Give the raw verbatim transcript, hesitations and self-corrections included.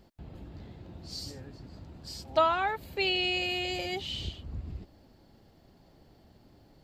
Yeah, this is starfish.